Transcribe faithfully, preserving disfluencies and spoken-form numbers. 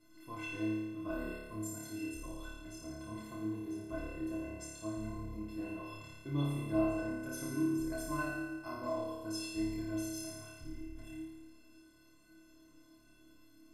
vorstellen, weil uns natürlich jetzt auch erstmal eine Tante verbindet. Wir sind beide Eltern eines tollen Jungen und werden auch immer für ihn da sein. Das verbindet uns erstmal, aber auch, dass ich denke, dass es einfach die